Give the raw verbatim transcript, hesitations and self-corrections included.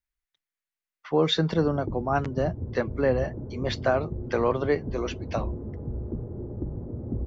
Fou el centre d'una comanda templera i més tard de l'Orde de l'Hospital.